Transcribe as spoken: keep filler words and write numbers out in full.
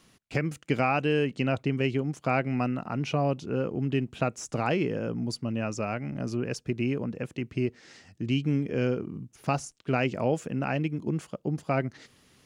kämpft gerade, je nachdem, welche Umfragen man anschaut, äh, um den Platz drei, äh, muss man ja sagen. Also S P D und F D P liegen äh, fast gleich auf in einigen Umfra- Umfragen.